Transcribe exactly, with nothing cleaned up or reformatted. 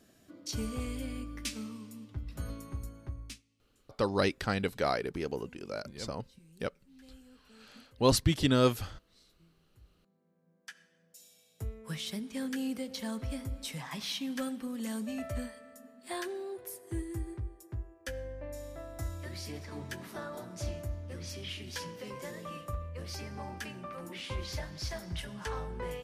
the right kind of guy to be able to do that. Yep. So, yep. Well, speaking of, 我删掉你的照片，却还是忘不了你的样子。有些痛无法忘记，有些是心扉的意，有些梦并不是想象中好美。